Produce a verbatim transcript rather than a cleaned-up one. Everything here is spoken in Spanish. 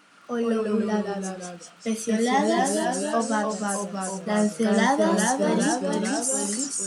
o lobuladas, pecioladas o ovadas, lanceoladas,